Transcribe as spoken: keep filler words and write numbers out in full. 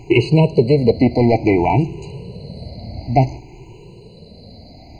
is not to give the people what they want, but